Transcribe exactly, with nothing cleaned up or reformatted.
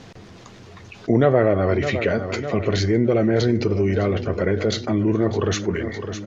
Una vegada verificat, el president de la mesa introduirà les paperetes en l'urna corresponent.